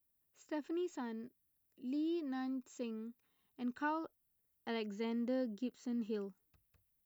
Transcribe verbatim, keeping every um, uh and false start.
Stefanie Sun Li Nanxing and Carl Alexander Gibson Hill